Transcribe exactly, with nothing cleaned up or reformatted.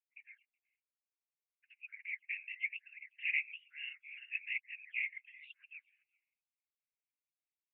And then you can like tangle them and they can get all sorts of